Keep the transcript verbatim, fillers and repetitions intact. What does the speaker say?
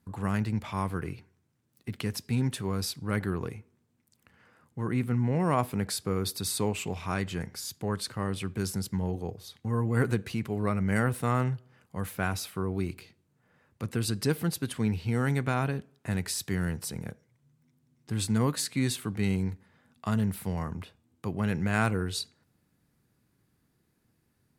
grinding poverty. It gets beamed to us regularly. We're even more often exposed to social hijinks, sports cars, or business moguls. We're aware that people run a marathon or fast for a week. But there's a difference between hearing about it and experiencing it. There's no excuse for being uninformed, but when it matters,